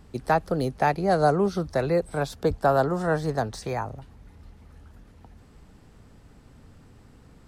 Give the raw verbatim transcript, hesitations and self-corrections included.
l'activitat unitària de l'ús hoteler respecte de l'ús residencial.